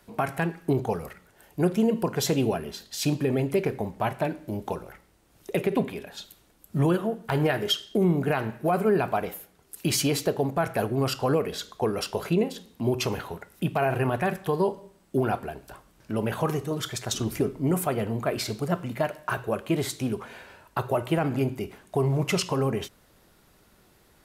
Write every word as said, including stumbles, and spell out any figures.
compartan un color. No tienen por qué ser iguales, simplemente que compartan un color, el que tú quieras. Luego añades un gran cuadro en la pared y si este comparte algunos colores con los cojines, mucho mejor. Y para rematar todo, una planta. Lo mejor de todo es que esta solución no falla nunca y se puede aplicar a cualquier estilo, a cualquier ambiente, con muchos colores.